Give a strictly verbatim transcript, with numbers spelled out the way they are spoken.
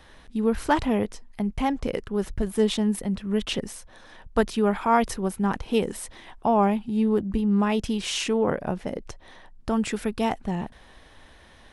You were flattered and tempted with positions and riches, but your heart was not his, or you would be mighty sure of it. Don't you forget that.